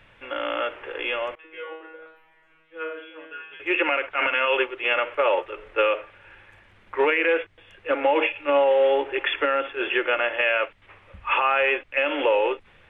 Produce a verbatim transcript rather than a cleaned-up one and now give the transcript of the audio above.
uh, you know, you know, there's a huge amount of commonality with the N F L. The, the greatest emotional experiences you're going to have, highs and lows,